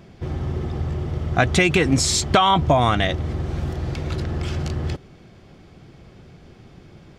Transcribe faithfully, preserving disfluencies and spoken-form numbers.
I'd take it and stomp on it.